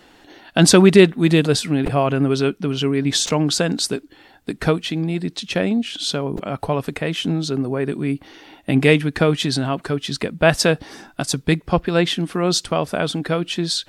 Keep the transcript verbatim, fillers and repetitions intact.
And so we did we did listen really hard, and there was a there was a really strong sense that, that coaching needed to change. So our qualifications and the way that we engage with coaches and help coaches get better, that's a big population for us, twelve thousand coaches.